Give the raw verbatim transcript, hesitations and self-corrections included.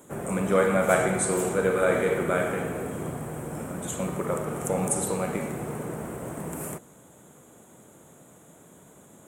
I'm enjoying my batting, so wherever I get to bat, I just want to put up the performances for my team.